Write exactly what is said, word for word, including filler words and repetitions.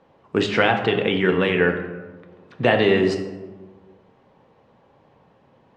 was drafted a year later. That is